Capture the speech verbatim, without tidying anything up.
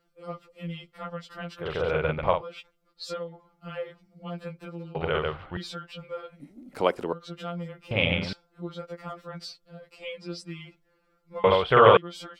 of any conference transcript that had been published. So I went and did a little bit of research in the collected works of John Maynard Keynes, who was at the conference. Uh, Keynes is the most thoroughly researched